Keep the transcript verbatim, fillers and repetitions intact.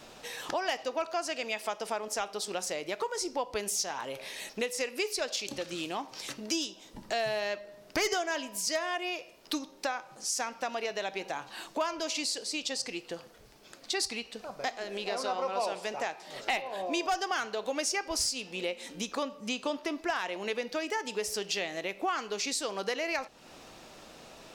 Ho letto qualcosa che mi ha fatto fare un salto sulla sedia. Come si può pensare nel servizio al cittadino di eh, pedonalizzare tutta Santa Maria della Pietà quando ci so- sì c'è scritto C'è scritto, eh, mica so, me lo sono inventato. Eh, oh. Mi domando come sia possibile di, con, di contemplare un'eventualità di questo genere quando ci sono delle realtà